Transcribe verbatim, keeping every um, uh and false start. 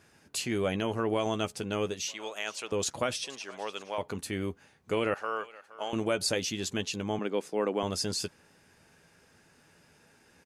to. I know her well enough to know that she will answer those questions. You're more than welcome to go to her own website. She just mentioned a moment ago, Florida Wellness Institute.